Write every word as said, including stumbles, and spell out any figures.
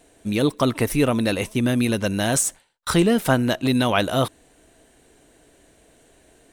يلقى الكثير من الاهتمام لدى الناس، خلافا للنوع الآخر.